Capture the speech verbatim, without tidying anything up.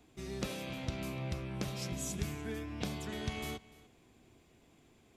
She's slipping